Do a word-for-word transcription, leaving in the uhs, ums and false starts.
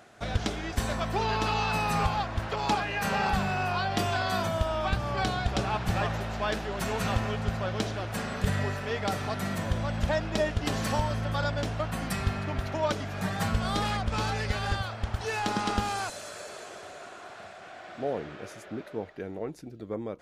drei zu zwei für Union nach null zu zwei Rückstand. Nico ist mega kotzen. Und Händel die Chance, weil er mit dem Rücken zum Tor die oh, ja! Moin, es ist Mittwoch, der neunzehnten November